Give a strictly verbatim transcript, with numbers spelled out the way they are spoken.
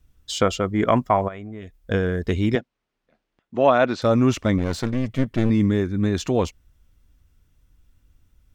Så, så vi omfavner egentlig øh, det hele. Hvor er det så, nu springer jeg så lige dybt ind i med, med stor